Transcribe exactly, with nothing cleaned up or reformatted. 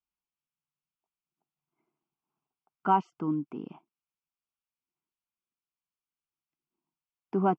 Kastuntie. tuhat